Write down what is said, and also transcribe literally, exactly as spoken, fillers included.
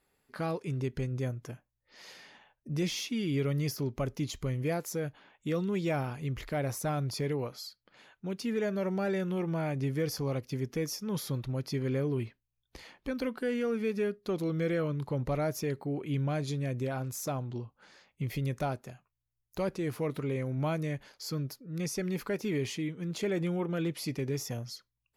cal independentă. Deși ironistul participă în viață, el nu ia implicarea sa în serios. Motivele normale în urma diverselor activități nu sunt motivele lui, pentru că el vede totul mereu în comparație cu imaginea de ansamblu, infinitatea. Toate eforturile umane sunt nesemnificative și în cele din urmă lipsite de sens.